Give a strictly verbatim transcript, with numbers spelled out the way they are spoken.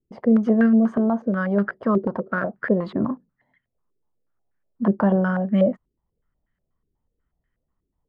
確かに自分もさ、そのよく京都とか来るじゃん。だからね、